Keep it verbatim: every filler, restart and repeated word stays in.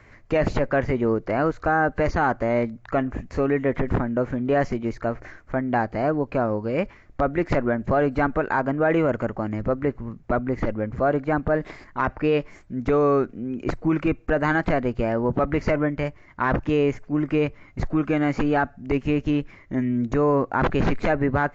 Cash चक्कर से जो होता है उसका पैसा आता है, कंसोलिडेटेड फंड ऑफ इंडिया से जिसका फंड आता है वो क्या हो गए, public servant. For example anganwadi worker कौन है, public public servant. For example आपके जो स्कूल के प्रधानाचार्य क्या है, वो पब्लिक सर्वेंट है। आपके स्कूल के स्कूल के न से ही आप देखिए कि जो आपके शिक्षा विभाग